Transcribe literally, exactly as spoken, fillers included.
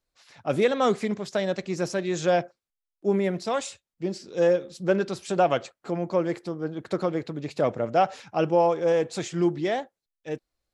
A wiele małych firm powstaje na takiej zasadzie, że umiem coś, więc e, będę to sprzedawać komukolwiek, kto, ktokolwiek to będzie chciał, prawda? Albo e, coś lubię,